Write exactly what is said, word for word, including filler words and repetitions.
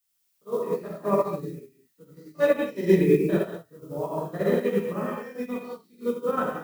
So it's approximately. So despite its heavy weight, the directly front is because of